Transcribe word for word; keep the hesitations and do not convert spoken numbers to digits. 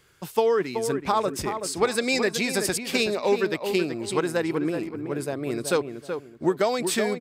authorities and politics. What does it mean that Jesus is king over the kings? What does that even mean? What does that mean? And so we're going to